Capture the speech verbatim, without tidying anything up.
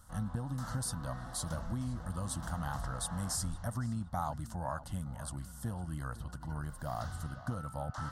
and building Christendom so that we, or those who come after us, may see every knee bow before our King as we fill the earth with the glory of God for the good of all people.